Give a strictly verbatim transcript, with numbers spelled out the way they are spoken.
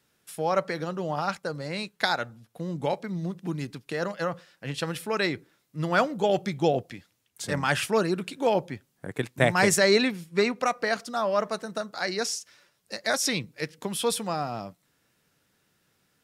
fora pegando um ar também, cara, com um golpe muito bonito, porque era, era, a gente chama de floreio. Não é um golpe-golpe, é mais floreio do que golpe. É aquele técnico. Mas aí ele veio pra perto na hora pra tentar... Aí é, é assim, é como se fosse uma...